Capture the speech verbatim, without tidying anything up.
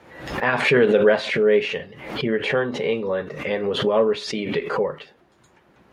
After the Restoration, he returned to England and was well received at court.